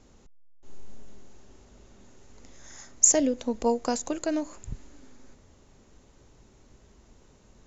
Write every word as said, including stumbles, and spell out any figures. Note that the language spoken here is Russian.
салют у паука сколько ног